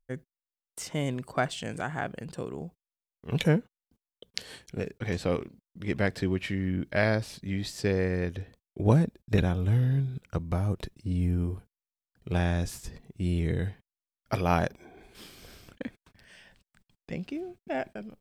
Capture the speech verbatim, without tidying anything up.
ten questions I have in total. Okay. Okay, so get back to what you asked. You said, what did I learn about you last year? A lot. Thank you.